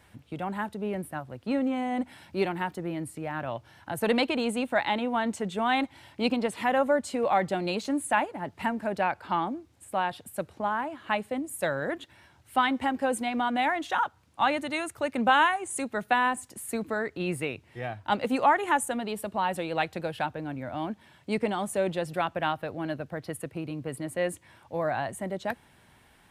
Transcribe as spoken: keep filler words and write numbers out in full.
You don't have to be in South Lake Union. You don't have to be in Seattle. Uh, so to make it easy for anyone to join, you can just head over to our donation site at pemco dot com slash supply hyphen surge. Find Pemco's name on there and shop. All you have to do is click and buy. Super fast, super easy. Yeah. Um, if you already have some of these supplies or you like to go shopping on your own, you can also just drop it off at one of the participating businesses or uh, send a check.